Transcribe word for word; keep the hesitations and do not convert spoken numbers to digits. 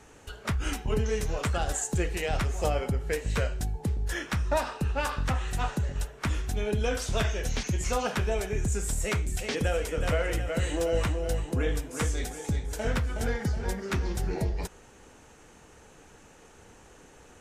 What do you mean, what's that sticking out the side of the picture? No, it looks like it. It's not like, no, it's a sink. You know, it's a very, very broad, rim sink.